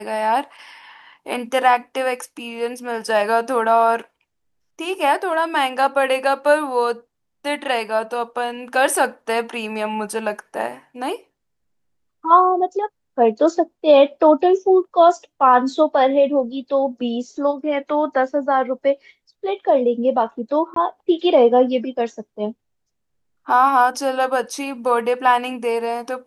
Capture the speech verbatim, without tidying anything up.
यार, interactive experience मिल जाएगा थोड़ा। और ठीक है, थोड़ा महंगा पड़ेगा पर वो इट रहेगा, तो अपन कर सकते हैं प्रीमियम, मुझे लगता है नहीं। हाँ मतलब कर तो सकते हैं। टोटल फूड कॉस्ट पाँच सौ पर हेड होगी, तो बीस लोग हैं तो दस हजार रुपये स्प्लिट कर लेंगे बाकी तो। हाँ ठीक ही रहेगा, ये भी कर सकते हैं। हाँ हाँ चल, अब अच्छी बर्थडे प्लानिंग दे रहे हैं तो